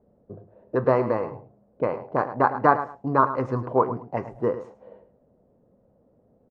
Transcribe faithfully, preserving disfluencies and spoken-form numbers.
The Bang Bang Gang. That, that, that's not as important as this.